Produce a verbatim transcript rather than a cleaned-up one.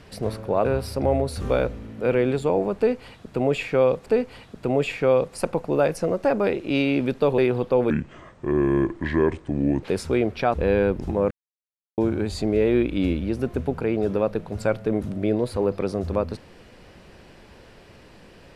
Складно самому себе реалізовувати, тому що ти, тому що все покладається на тебе, і від того ти готовий е, жертвувати своїм часом, е, сім'єю і їздити по Україні, давати концерти мінус, але презентувати.